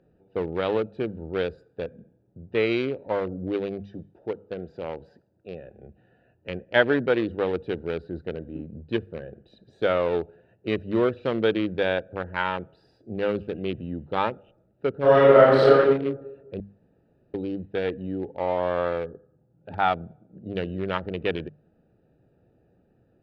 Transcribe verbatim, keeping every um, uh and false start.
the relative risk that they are willing to put themselves in. And everybody's relative risk is going to be different. So if you're somebody that perhaps knows that maybe you got the coronavirus and believe that you are have, you know, you're not going to get it